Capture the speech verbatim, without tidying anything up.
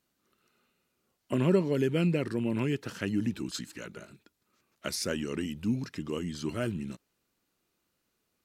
آنها را غالباً در رمان‌های تخیلی توصیف کردند. از سیاره‌ای دور که گاهی زحل می‌نامند